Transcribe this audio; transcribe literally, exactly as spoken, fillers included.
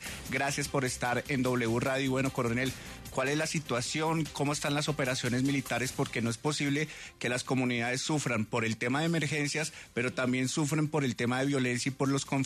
Gracias por estar en W Radio. Y bueno, coronel, ¿cuál es la situación? ¿Cómo están las operaciones militares? Porque no es posible que las comunidades sufran por el tema de emergencias, pero también sufren por el tema de violencia y por los conflictos